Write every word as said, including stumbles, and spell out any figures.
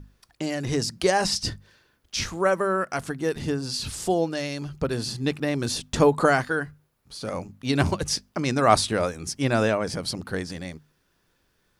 and his guest, Trevor, I forget his full name, but his nickname is Toe Cracker. So, you know, it's, I mean, they're Australians. You know, they always have some crazy name.